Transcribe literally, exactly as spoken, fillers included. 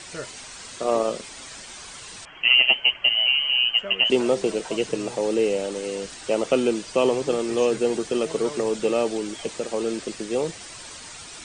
Sure. اه دي مناسبة الحاجات اللي حواليا يعني يعني اخلي الصالة مثلا اللي هو زي ما قلت لك الركنة والدولاب والحتة اللي حوالين التلفزيون.